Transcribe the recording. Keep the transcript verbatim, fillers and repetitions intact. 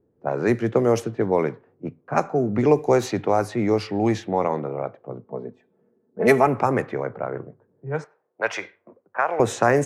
Tada i pri tome je oštetio bolid. I kako u bilo kojoj situaciji još Lewis mora onda da vrati poziciju? Meni je van pameti ovaj pravilnik. Jeste. Znači, Carlos Sainz